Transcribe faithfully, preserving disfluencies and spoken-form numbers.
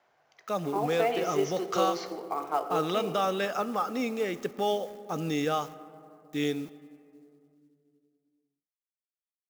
ka mu mel te ang vokha an lam dan le an ma ni nge te po an nia tin